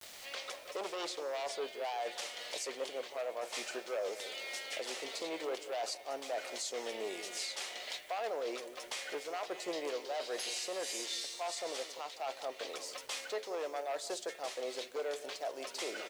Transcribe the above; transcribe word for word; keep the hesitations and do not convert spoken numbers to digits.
Innovation will also drive a significant part of our future growth as we continue to address unmet consumer needs. Finally, there's an opportunity to leverage the synergies across some of the Tata companies, particularly among our sister companies of Good Earth and Tetley Tea,